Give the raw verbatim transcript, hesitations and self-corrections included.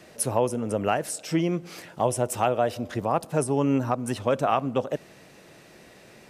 zu Hause in unserem Livestream. Außer zahlreichen Privatpersonen haben sich heute Abend noch